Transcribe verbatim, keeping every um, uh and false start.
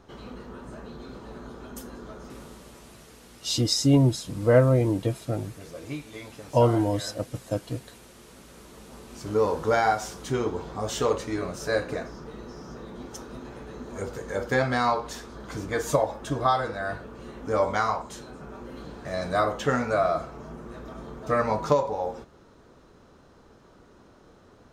She seems very indifferent, almost apathetic. It's a little glass tube. I'll show it to you in a second. If, the, if they melt, because it gets so too hot in there, they'll melt. And that'll turn the thermocouple